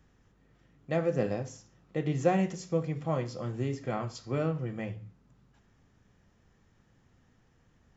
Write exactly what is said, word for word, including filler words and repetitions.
Nevertheless, the designated smoking points on these grounds will remain.